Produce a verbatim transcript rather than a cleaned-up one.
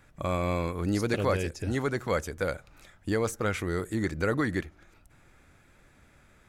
э, не в адеквате. Не в адеквате, да. Я вас спрашиваю, Игорь, дорогой Игорь,